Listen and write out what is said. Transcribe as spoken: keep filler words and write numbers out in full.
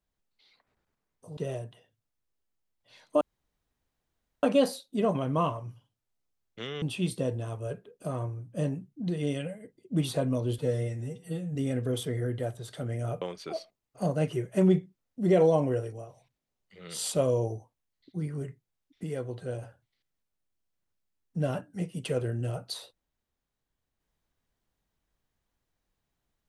Dead. Well, I guess, you know, my mom, Mm. and she's dead now, but, um, and the we just had Mother's Day, and the the anniversary of her death is coming up. Condolences. Oh, thank you. And we we got along really well. Mm. So we would be able to not make each other nuts.